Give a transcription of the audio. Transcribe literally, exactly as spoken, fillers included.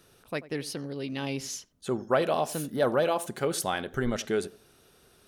like there's some really nice. So right off, some, yeah, right off the coastline, it pretty much goes